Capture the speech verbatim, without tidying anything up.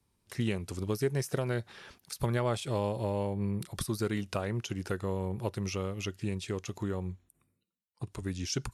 klientów. No bo z jednej strony wspomniałaś o, o obsłudze real time, czyli tego, o tym, że, że klienci oczekują odpowiedzi szybko,